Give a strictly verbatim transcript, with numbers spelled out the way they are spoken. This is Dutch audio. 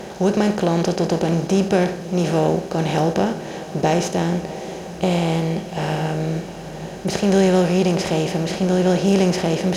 Hoe ik mijn klanten tot op een dieper niveau kan helpen, bijstaan. En um, misschien wil je wel readings geven, misschien wil je wel healings geven.